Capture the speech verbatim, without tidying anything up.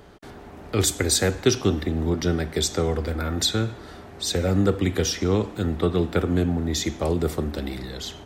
Els preceptes continguts en aquesta ordenança seran d'aplicació en tot el terme municipal de Fontanilles.